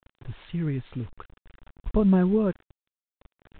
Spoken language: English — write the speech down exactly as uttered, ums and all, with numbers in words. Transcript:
with a serious look. "Upon my word,